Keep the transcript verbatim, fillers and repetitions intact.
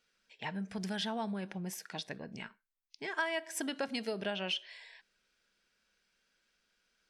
Ja bym podważała moje pomysły każdego dnia. Nie? A jak sobie pewnie wyobrażasz,